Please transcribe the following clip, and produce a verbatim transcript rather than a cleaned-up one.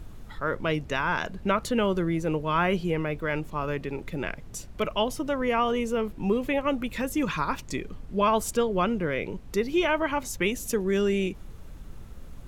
hurt my dad, not to know the reason why he and my grandfather didn't connect, but also the realities of moving on because you have to, while still wondering, did he ever have space to really